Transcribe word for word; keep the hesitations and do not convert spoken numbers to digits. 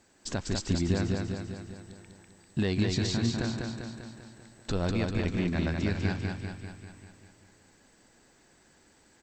esta festividad, la Iglesia Santa todavía peregrina en la tierra.